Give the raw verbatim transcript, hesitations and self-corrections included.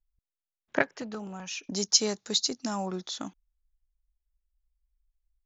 Как ты думаешь, детей отпустить на улицу?